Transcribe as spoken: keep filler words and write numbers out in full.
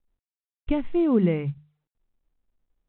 café au lait,